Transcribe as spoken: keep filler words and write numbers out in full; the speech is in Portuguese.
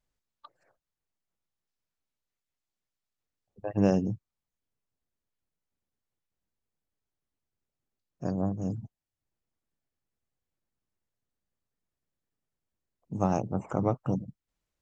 Verdade, é verdade. Vai, vai ficar bacana.